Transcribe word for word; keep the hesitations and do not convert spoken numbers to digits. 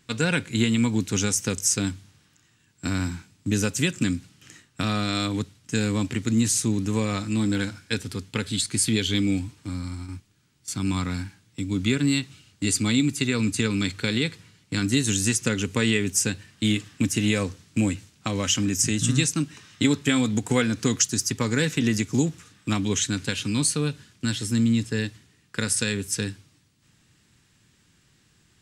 подарок, я не могу тоже остаться э, безответным. Э, вот э, вам преподнесу два номера. Этот вот практически свежий ему э, Самара и губерния. Здесь мои материалы, материал моих коллег. Я надеюсь, уже здесь также появится и материал мой о вашем лицее чудесном. Mm-hmm. И вот прямо вот буквально только что из типографии «Леди Клуб», на обложке Наташа Носова, наша знаменитая красавица.